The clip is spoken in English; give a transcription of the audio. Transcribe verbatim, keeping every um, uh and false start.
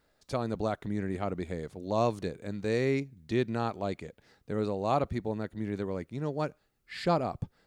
telling the black community how to behave. Loved it. And they did not like it. There was a lot of people in that community that were like, you know what? Shut up.